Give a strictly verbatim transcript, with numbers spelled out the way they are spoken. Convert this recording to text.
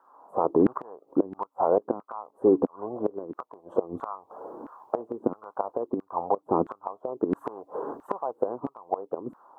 發短劇嚟抹茶嘅價格自舊年以嚟不斷上漲。A C省嘅咖啡店同抹茶進口商表示，消費者可能會感